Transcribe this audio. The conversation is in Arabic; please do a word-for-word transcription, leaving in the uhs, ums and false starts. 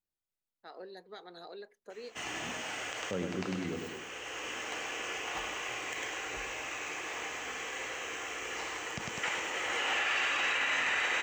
هقول لك بقى، ما انا هقول لك الطريقة. طيب قولي لي يلا.